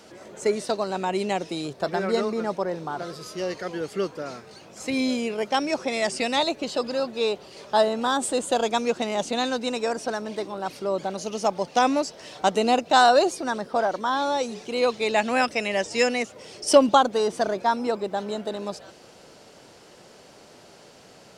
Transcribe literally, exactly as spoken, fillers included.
Se hizo con la Marina Artista, también vino por el mar. La necesidad de cambio de flota. Sí, recambios generacionales, que yo creo que además ese recambio generacional no tiene que ver solamente con la flota. Nosotros apostamos a tener cada vez una mejor armada y creo que las nuevas generaciones son parte de ese recambio que también tenemos